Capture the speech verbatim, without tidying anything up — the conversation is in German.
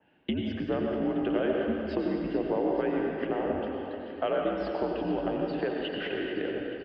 Insgesamt wurden drei Flugzeuge dieser Baureihe geplant, allerdings konnte nur eines fertiggestellt werden.